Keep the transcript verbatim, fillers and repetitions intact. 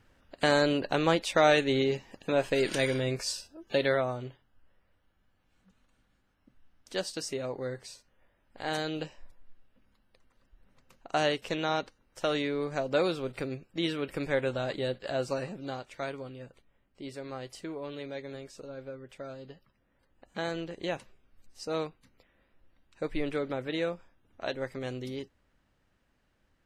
And I might try the M F eight Megaminx later on, just to see how it works. And I cannot tell you how those would com these would compare to that yet, as I have not tried one yet. These are my two only Megaminx that I've ever tried. And yeah, so hope you enjoyed my video. I'd recommend the